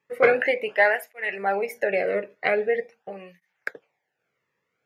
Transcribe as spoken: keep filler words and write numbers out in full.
fueron criticadas por el mago historiador Albert Un.